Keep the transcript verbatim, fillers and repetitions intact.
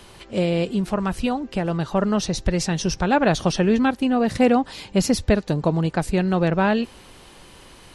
eh, información que a lo mejor no se expresa en sus palabras. José Luis Martín Ovejero es experto en comunicación no verbal